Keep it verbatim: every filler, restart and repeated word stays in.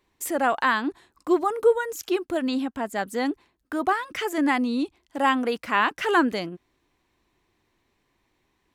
बोसोराव आं गुबुन गुबुन स्किमफोरनि हेफाजाबजों गोबां खाजोनानि रां रैखा खालामदों।